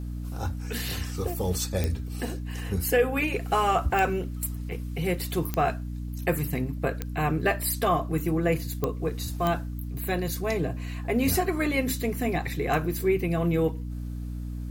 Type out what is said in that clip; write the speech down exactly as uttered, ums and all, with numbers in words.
The false head. So we are um, here to talk about everything, but um, let's start with your latest book, which is about Venezuela. And you yeah. said a really interesting thing, actually. I was reading on your